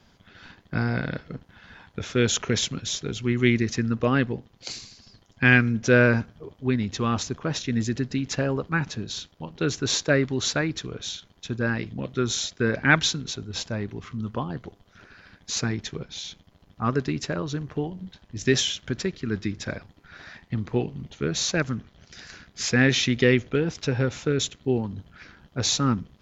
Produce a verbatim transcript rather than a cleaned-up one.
uh, the first Christmas as we read it in the Bible. And uh, we need to ask the question, is it a detail that matters? What does the stable say to us today? What does the absence of the stable from the Bible say to us? Are the details important? Is this particular detail important? Verse seven says, she gave birth to her firstborn, a son.